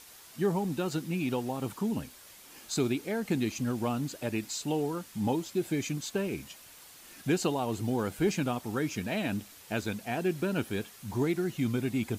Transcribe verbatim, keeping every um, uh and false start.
Your home doesn't need a lot of cooling, so the air conditioner runs at its slower, most efficient stage. This allows more efficient operation and, as an added benefit, greater humidity control.